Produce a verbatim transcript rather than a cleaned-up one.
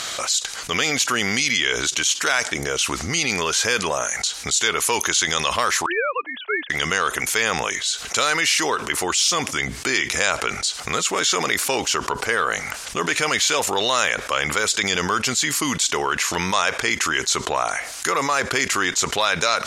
The mainstream media is distracting us with meaningless headlines instead of focusing on the harsh reality of American families. Time is short before something big happens, and that's why so many folks are preparing. They're becoming self-reliant by investing in emergency food storage from My Patriot Supply. Go to my patriot supply dot